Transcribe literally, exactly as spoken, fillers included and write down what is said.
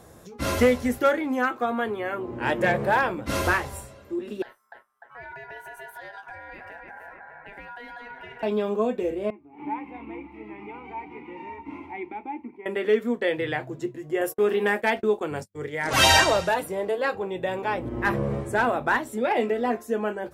Cheki story ni yako ama ni yangu? Hata kama basi tulia. Kanyongo dereva. Sasa maiki na nyonga aje dereva. Ai baba tukiendelea hivi utaendelea kujipigia story na kadi uko na story yako. Sawa basi endelea kunidanganya. Ah, sawa basi wewe endelea kusema na